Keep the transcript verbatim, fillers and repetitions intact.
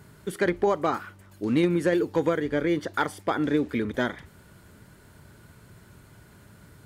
Uska report ba, uni misail cover ika range ars pa riu kilometer.